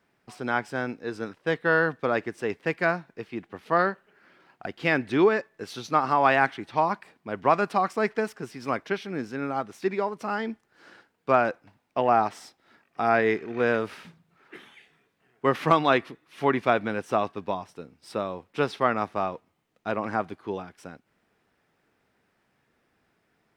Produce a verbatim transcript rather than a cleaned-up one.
Boston accent isn't thicker, but I could say thicka if you'd prefer. I can't do it. It's just not how I actually talk. My brother talks like this because he's an electrician. He's in and out of the city all the time. But alas, I live, we're from like forty-five minutes south of Boston. So just far enough out, I don't have the cool accent.